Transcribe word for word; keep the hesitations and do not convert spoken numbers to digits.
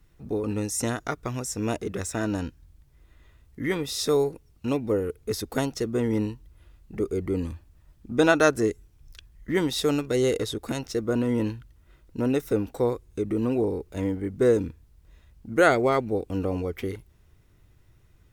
bɔ ndonsia apa ho sema aduasa anan. Wiem hyew no bor esukwanche banwin do eduonu. Benadade wiem hyew no baye esukwanche banwin no ne fam kɔ eduonu wɔ enwebebam. Bra wa bɔ ndonwɔtwe.